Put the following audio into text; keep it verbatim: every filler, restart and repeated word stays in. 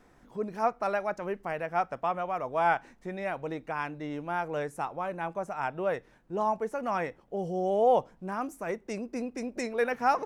คุณครับตอนแรกว่าจะไม่ไปนะครับแต่ป้าแม่บ้านบอกว่าที่นี่บริการดีมากเลยสระว่ายน้ำก็สะอาดด้วยลองไปสักหน่อยโอ้โหน้ำใสติ๋งติ๋งติ๋งติ๋งเลยนะครับ